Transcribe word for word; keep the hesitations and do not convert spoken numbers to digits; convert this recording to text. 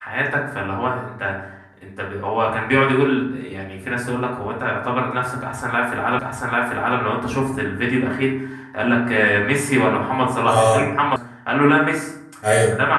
حياتك. فاللي هو انت انت ب... هو كان بيقعد يقول، يعني في ناس يقول لك هو انت يعتبر نفسك احسن لاعب في العالم، احسن لاعب في العالم لو انت شفت الفيديو الاخير. قال لك آه، ميسي ولا محمد صلاح؟ قال اه. محمد. قال له لا، ميسي. ده ايوه.